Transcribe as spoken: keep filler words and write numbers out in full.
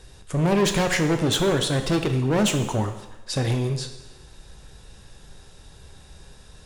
From matters captured with his horse, I take it he was from Corinth, said Haines.